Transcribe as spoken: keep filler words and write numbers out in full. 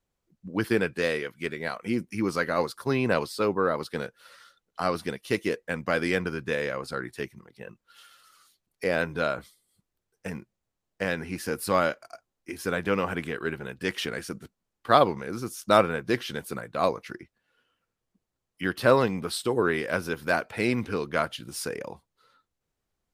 within a day of getting out. He he was like, I was clean, I was sober, I was gonna I was gonna kick it, and by the end of the day, I was already taking him again. And uh, and and he said, so I he said, I don't know how to get rid of an addiction. I said, the problem is, it's not an addiction, it's an idolatry. You're telling the story as if that pain pill got you the sale.